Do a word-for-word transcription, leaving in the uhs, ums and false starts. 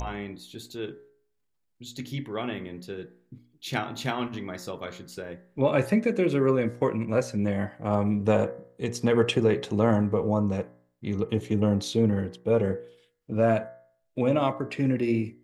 mind just to just to keep running and to ch- challenging myself, I should say. Well, I think that there's a really important lesson there, um, that it's never too late to learn, but one that you, if you learn sooner, it's better. That when opportunity